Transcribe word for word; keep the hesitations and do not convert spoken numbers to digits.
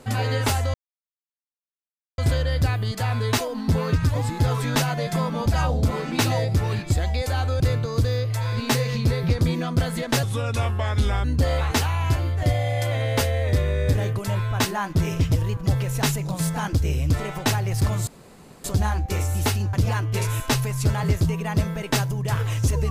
Me ha llevado seré capitán de convoy, visito ciudades como cowboy, mire, se ha quedado en esto de dile, gile que mi nombre siempre suena parlante. Traigo en el parlante el ritmo que se hace constante, entre vocales consonantes, distintas variantes, profesionales de gran envergadura se